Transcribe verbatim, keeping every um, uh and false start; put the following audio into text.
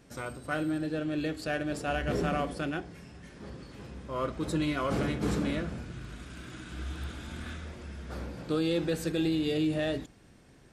तो file manager में left side में सारा का सारा ऑप्शन है और कुछ नहीं है, और कहीं कुछ नहीं है। तो ये बेसिकली यही है।